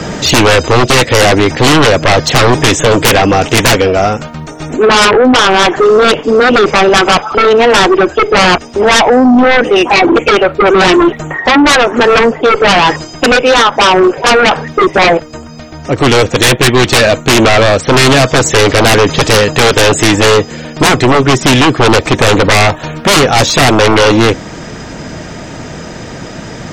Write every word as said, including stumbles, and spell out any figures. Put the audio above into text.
ရှိပဲဘုံကျဲခရပြီးကလေးငယ်အပါချောင်းတွေ့ဆုံးခဲ့တာမှာဒေသခံကလာဦးမှာကဒီနေ့ဒီနေ့လေးတိုင်းလာကပြင်နေလာပြီးတော့ဖြစ်သွားလာဦးမျိုးလေးကဖြစ်တယ်လို့ပြောရတယ်။ဘာမှတော့မလုံးသေးကြတာကလေးတရားပါဝင်ဆောက်ရဖြစ်တယ်အခုလိုသတင်းပေးပို့ချက်အပြီးမှာတော့စနေညဖက်စင်ကဏ္ဍတွေဖြစ်တဲ့ဒေါ်တန်စီစဉ်နောက်ဒီမိုကရေစီလူ့ခွင့်နဲ့ပြည်ထောင်ကဘာပြည်အာရှနိုင်ငံရေး